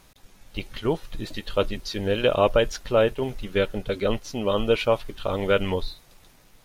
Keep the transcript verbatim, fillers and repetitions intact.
Die Kluft ist die traditionelle Arbeitskleidung, die während der ganzen Wanderschaft getragen werden muss.